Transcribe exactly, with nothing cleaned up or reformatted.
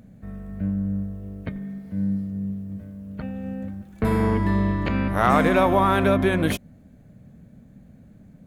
How did I wind up in the